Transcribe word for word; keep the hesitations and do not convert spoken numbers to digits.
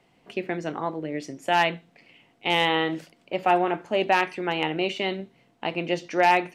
keyframes on all the layers inside. And if I want to play back through my animation, I can just drag